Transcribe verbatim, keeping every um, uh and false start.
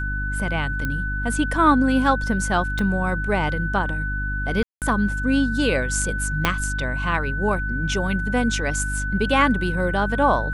said Anthony, as he calmly helped himself to more bread and butter, "that it is some three years since Master Harry Wharton joined the Venturists and began to be heard of at all.